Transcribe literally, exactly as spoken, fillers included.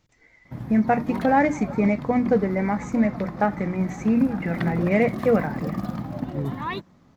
In particolare si tiene conto delle massime portate mensili, giornaliere e orarie.